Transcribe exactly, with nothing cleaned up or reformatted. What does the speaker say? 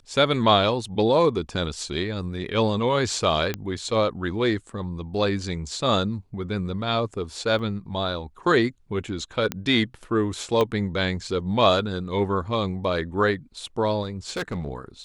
Seven miles below the Tennessee, on the Illinois side, we sought relief from the blazing sun within the mouth of Seven Mile Creek, which is cut deep through sloping banks of mud and overhung by great sprawling sycamores.